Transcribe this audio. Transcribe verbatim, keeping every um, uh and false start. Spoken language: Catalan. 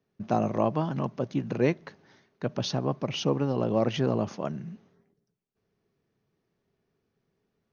rentar la roba en el petit rec que passava per sobre de la gorja de la font.